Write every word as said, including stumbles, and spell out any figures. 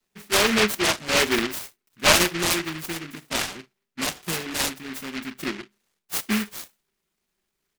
Foreigners like Morris, born in nineteen seventy-five, not till nineteen seventy-two, speaks